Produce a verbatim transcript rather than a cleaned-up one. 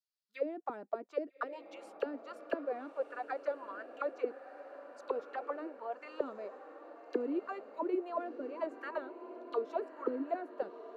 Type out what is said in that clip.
वेळ पाळपाचेर आनी ज्युस्त ज्युस्त वेळापत्रकाच्या म्हत्वाचेर स्पश्टपणान भर दिल्लो हांवें. तरीकय कुडी निवळ करिनासतना तश्योच उडयल्ल्यो आसतात.